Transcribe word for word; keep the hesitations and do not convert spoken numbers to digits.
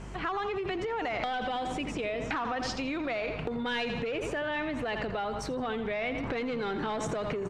How long have you been doing it? Uh, about six years. How much do you make? My base salary is like about two hundred, depending on how stock is